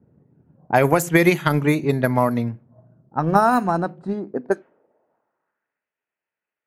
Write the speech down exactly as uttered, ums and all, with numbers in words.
I was very hungry in the morning. Anga manapchi etak